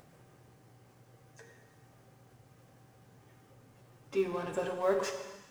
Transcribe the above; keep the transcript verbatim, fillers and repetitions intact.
Do you want to go to work?